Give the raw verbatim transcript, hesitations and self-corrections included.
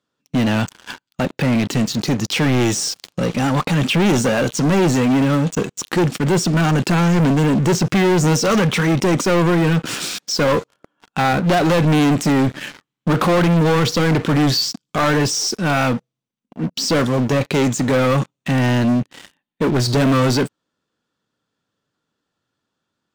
you know, like paying attention to the trees. Like, oh, what kind of tree is that? It's amazing, you know, it's, it's good for this amount of time, and then it disappears, and this other tree takes over, you know. So uh, that led me into recording more, starting to produce artists uh, several decades ago, and it was demos at